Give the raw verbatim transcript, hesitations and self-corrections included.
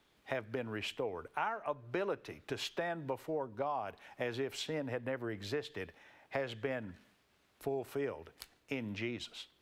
have been restored. Our ability to stand before God as if sin had never existed has been fulfilled in Jesus.